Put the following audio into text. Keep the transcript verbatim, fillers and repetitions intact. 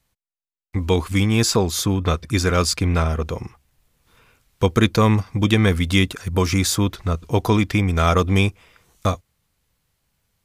Boh vyniesol súd nad izraelským národom. Popri tom budeme vidieť aj Boží súd nad okolitými národmi a